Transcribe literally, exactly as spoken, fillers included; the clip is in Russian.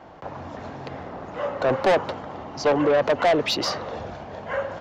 компот зомби апокалипсис.